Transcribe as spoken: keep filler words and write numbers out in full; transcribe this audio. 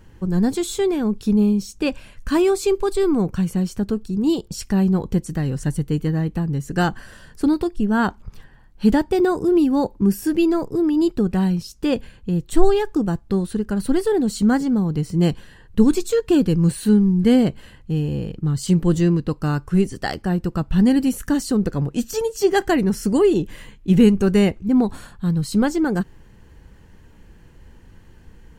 ななじゅっしゅうねんを記念して海洋シンポジウムを開催した時に司会のお手伝いをさせていただいたんですが、その時は隔ての海を結びの海にと題して、えー、町役場とそれからそれぞれの島々をですね、同時中継で結んで、えーまあ、シンポジウムとかクイズ大会とかパネルディスカッションとかも一日がかりのすごいイベントで、でもあの島々が